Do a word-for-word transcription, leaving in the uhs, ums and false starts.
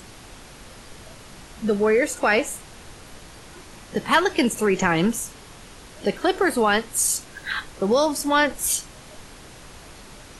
the Warriors twice, the Pelicans three times, the Clippers once, the Wolves once,